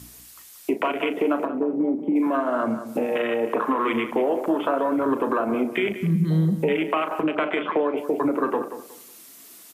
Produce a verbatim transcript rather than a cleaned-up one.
Υπάρχει έτσι ένα παγκόσμιο κύμα ε, τεχνολογικό που σαρώνει όλο τον πλανήτη. Mm-hmm. Ε, υπάρχουν κάποιες χώρες που έχουν πρωτοπορία